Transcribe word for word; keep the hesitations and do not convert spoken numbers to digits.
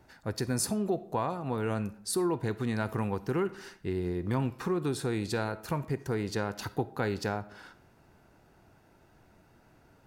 어쨌든 선곡과 뭐 이런 솔로 배분이나 그런 것들을 이 명 프로듀서이자 트럼펫터이자 작곡가이자